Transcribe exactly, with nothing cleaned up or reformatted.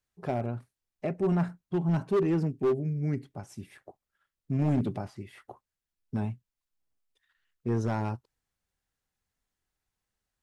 Cara, é por, na- por natureza um povo muito pacífico. Muito pacífico, né? Exato.